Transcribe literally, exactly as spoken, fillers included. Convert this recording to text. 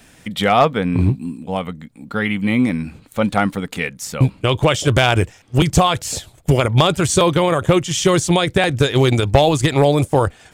Good job, and mm-hmm. we'll have a great evening and fun time for the kids. So no question about it. We talked, what, a month or so ago in our coaches show or something like that, when the ball was getting rolling for